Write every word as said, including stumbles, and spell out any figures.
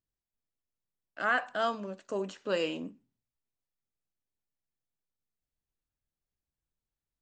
Ah, amo Coldplay.